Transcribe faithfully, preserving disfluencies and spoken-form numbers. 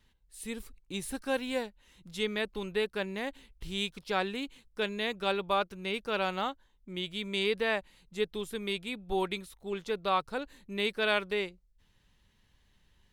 सिर्फ इस करियै जे में तुं'दे कन्नै ठीक चाल्ली कन्नै गल्ल-बात नेईं करा नां, मिगी मेद ऐ जे तुस मिगी बोर्डिंग स्कूल च दाखल नेईं करा 'रदे।